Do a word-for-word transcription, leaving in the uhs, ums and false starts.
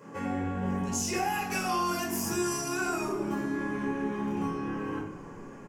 that you're going through.